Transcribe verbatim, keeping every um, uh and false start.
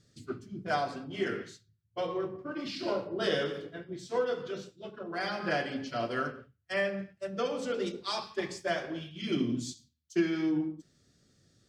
for two thousand years. But we're pretty short-lived, and we sort of just look around at each other, and, and those are the optics that we use to